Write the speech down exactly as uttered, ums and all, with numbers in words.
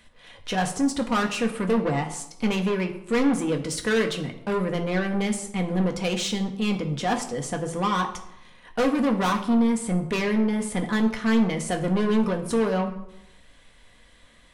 Justin's departure for the West, and a very frenzy of discouragement over the narrowness and limitation and injustice of his lot, over the rockiness and barrenness and unkindness of the New England soil,